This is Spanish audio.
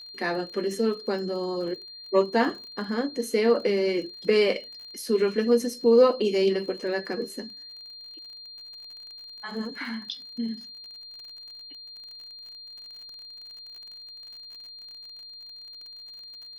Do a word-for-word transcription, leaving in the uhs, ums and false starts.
Cava. Por eso cuando rota, ajá, Teseo eh, ve su reflejo en su escudo y de ahí le corta la cabeza. Ajá.